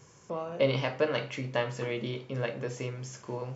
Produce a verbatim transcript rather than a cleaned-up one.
and it happened like three times already in like the same school